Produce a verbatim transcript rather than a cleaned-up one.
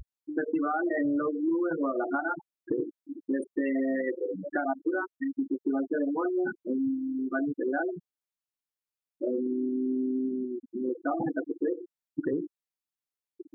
un festival en Lowview, en Guadalajara, desde Caratura, en el Festival Ceremonia, en Valle Imperial, en el estado de Catepec. Okay.